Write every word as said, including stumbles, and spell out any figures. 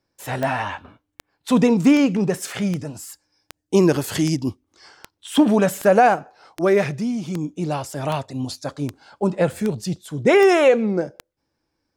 Salam, zu den Wegen des Friedens, innere Frieden. Subul as-Salam wa yahdihim ila siratin mustaqim. Und er führt sie zu dem